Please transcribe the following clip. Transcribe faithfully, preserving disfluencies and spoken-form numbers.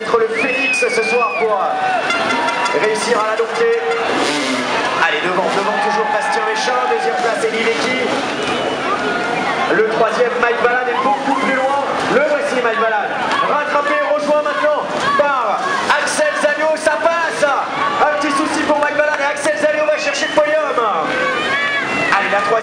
Le Phoenix ce soir pour réussir à la dompter. Allez, devant, devant toujours Bastien Méchin, deuxième place Elie Vecchi. Le troisième Mike Balade est beaucoup plus loin. Le voici Mike Balade, rattrapé, rejoint maintenant par Axel Zagno, ça passe. Un petit souci pour Mike Balade et Axel Zagno va chercher le podium. Allez, la troisième.